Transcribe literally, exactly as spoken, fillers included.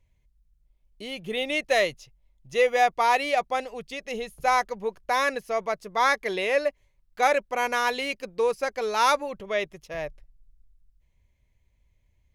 ई घृणित अछि जे व्यापारी अपन उचित हिस्साक भुगतानसँ बचबाक लेल कर प्रणालीक दोषक लाभ उठबैत छथि।